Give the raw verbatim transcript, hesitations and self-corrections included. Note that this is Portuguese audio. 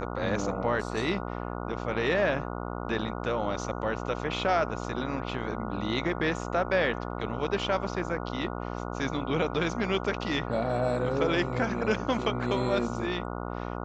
porta, é essa porta aí? Eu falei, é. Dele, então, essa porta está fechada. Se ele não tiver, liga e vê se está aberto. Porque eu não vou deixar vocês aqui. Vocês não duram dois minutos aqui. Caramba, eu falei, caramba, como assim?